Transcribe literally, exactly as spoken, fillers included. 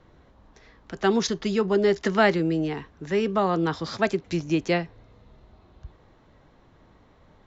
Потому что ты ебаная тварь у меня. Заебала нахуй. Хватит пиздеть, а.